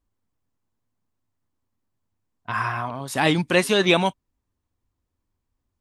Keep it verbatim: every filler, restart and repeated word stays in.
Ah, o sea, hay un precio, digamos,